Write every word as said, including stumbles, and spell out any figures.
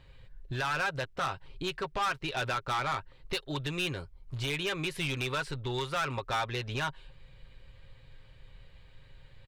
Lara Dutta इक भारती अदाकारा ते उद्यमी न जेह्ड़ियां मिस यूनिवर्स दो हज़ार मुकाबले दियां